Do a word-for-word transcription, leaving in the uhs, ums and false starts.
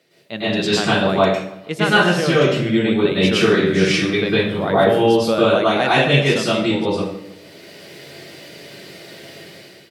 And, and it's just kind of like, it's not necessarily communing with nature if you're shooting things with rifles, but like I think it's some people's